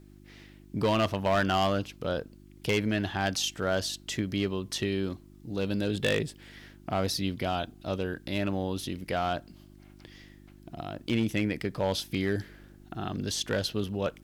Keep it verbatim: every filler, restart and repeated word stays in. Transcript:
going off of our knowledge, but cavemen had stress to be able to live in those days. Obviously, you've got other animals, you've got uh, anything that could cause fear. Um, the stress was what